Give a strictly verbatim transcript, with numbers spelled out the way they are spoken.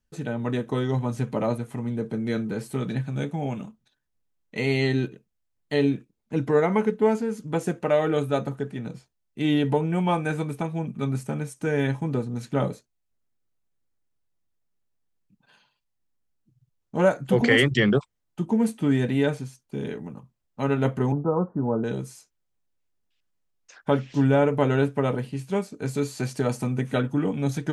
Si la memoria y códigos van separados de forma independiente, esto lo tienes que entender como uno. El, el, el programa que tú haces va separado de los datos que tienes. Y von Neumann es donde están, jun- donde están este, juntos, mezclados. Ahora, ¿tú Ok, cómo, es- entiendo. tú cómo estudiarías este, bueno, ahora la pregunta dos igual es calcular valores para registros. Esto es este, bastante cálculo. No sé qué